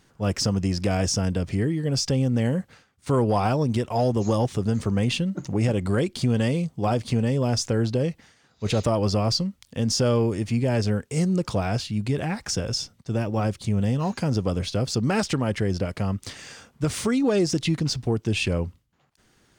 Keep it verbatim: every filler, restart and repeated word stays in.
like some of these guys signed up here. You're going to stay in there for a while and get all the wealth of information. We had a great Q and A, live Q and A last Thursday, which I thought was awesome. And so if you guys are in the class, you get access to that live Q and A and all kinds of other stuff. So master my trades dot com. The free ways that you can support this show.